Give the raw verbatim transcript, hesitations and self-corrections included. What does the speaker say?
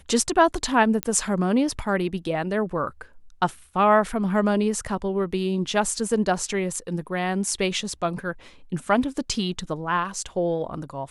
Just about the time that this harmonious party began their work, a far from harmonious couple were being just as industrious in the grand, spacious bunker in front of the tee to the last hole on the golf